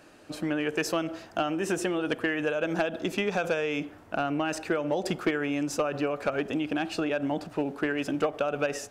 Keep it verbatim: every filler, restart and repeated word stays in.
Familiar with this one. Um, this is similar to the query that Adam had. If you have a uh, MySQL multi-query inside your code, then you can actually add multiple queries and drop database